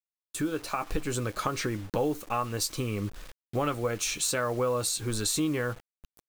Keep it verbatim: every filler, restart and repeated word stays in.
two of the top pitchers in the country, both on this team, one of which, Sarah Willis, who's a senior,